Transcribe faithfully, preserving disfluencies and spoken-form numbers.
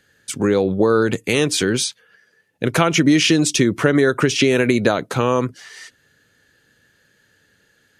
Real Word Answers, and contributions to premier christianity dot com.